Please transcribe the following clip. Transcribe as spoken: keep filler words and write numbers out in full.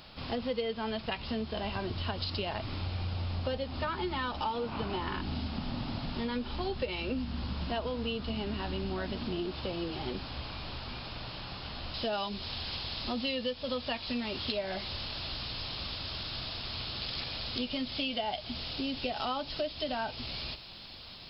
as it is on the sections that I haven't touched yet. But it's gotten out all of the maps, and I'm hoping that will lead to him having more of his mane staying in. So I'll do this little section right here. You can see that these get all twisted up